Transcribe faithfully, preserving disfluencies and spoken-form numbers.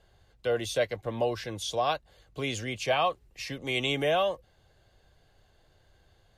thirty second promotion slot, please reach out, shoot me an email.